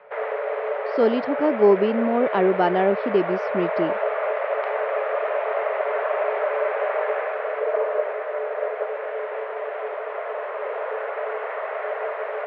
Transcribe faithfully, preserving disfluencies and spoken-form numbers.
চলি থকা গোবিন্দ মোৰ আৰু বানাৰসী দেৱী স্মৃতি।